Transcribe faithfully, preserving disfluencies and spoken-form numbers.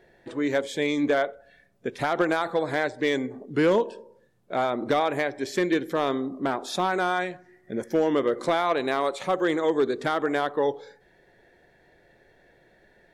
We have seen that the tabernacle has been built. Um, God has descended from Mount Sinai in the form of a cloud, and now it's hovering over the tabernacle.